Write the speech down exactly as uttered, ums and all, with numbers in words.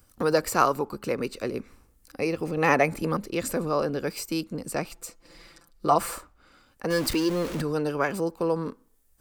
Maar dat ik zelf ook een klein beetje, allee, als je erover nadenkt, iemand eerst en vooral in de rug steken, is echt laf. En een tweede, door een wervelkolom